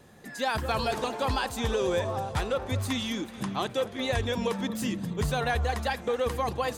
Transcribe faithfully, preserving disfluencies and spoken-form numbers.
Dia fama gon ko ma ti lo eh. I no pity you. I want to be any more pity. We surrender Jack Boro from boys